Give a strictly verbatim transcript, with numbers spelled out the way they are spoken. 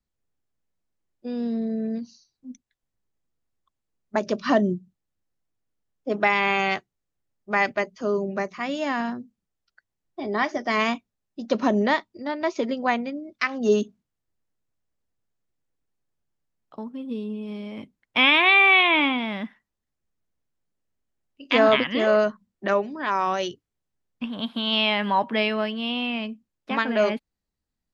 Ừm, bà chụp hình thì bà bà bà thường bà thấy uh, này nói sao ta, đi chụp hình đó nó nó sẽ liên quan đến ăn gì? Ủa cái gì? À, Biết ăn chưa, biết ảnh. chưa? Đúng rồi. Một điều rồi nha. Không Chắc ăn được. là